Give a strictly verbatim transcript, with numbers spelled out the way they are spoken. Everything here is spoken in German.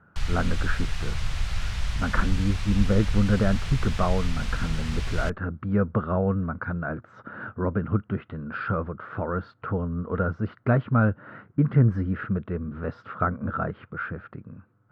lange Geschichte. Man kann die sieben Weltwunder der Antike bauen, man kann im Mittelalter Bier brauen, man kann als Robin Hood durch den Sherwood Forest turnen oder sich gleich mal intensiv mit dem Westfrankenreich beschäftigen.